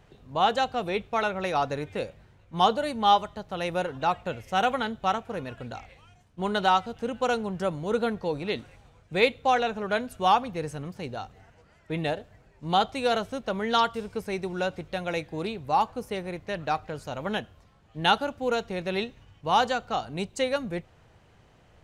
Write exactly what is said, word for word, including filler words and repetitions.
பாஜக வேட்பாளர்களை ஆதரித்து மதுரை மாவட்ட தலைவர் டாக்டர் சரவணன் பரப்புரை மேற்கொண்டார். முன்னதாக திருப்பரங்குன்றம் முருகன் கோயிலில் வேட்பாளர்களுடன் சுவாமி தரிசனம் செய்தார். பின்னர் மத்திய அரசு தமிழ்நாட்டிற்கு செய்துள்ள திட்டங்களை கூறி வாக்கு சேகரித்த டாக்டர் சரவணன் நகர்ப்புற தேர்தலில் பாஜக நிச்சயம் வெற்றி